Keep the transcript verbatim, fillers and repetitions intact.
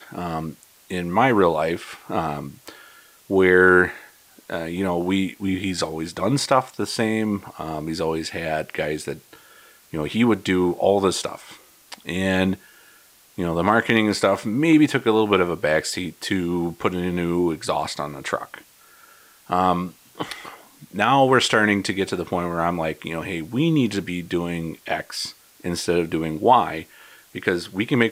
um, in my real life, um, where uh, you know we, we he's always done stuff the same. Um, he's always had guys that you know he would do all this stuff, and you know the marketing and stuff maybe took a little bit of a backseat to putting a new exhaust on the truck. Um, now we're starting to get to the point where I'm like, you know, hey, we need to be doing X instead of doing Y, because we can make